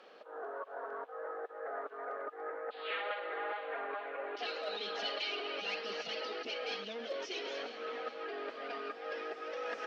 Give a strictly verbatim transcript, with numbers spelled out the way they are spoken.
Like a psychopath, lunatic.